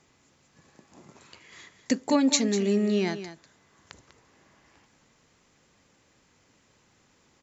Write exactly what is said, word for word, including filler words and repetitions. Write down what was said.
ты кончен или нет